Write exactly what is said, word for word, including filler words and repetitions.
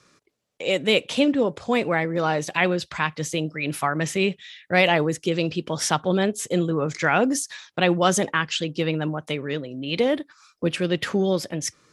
it, it came to a point where I realized I was practicing green pharmacy, right? I was giving people supplements in lieu of drugs, but I wasn't actually giving them what they really needed, which were the tools and